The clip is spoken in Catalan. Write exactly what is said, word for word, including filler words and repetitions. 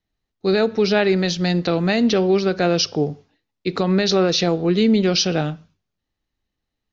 Podeu posar-hi més menta o menys al gust de cadascú, i com més la deixeu bullir millor serà.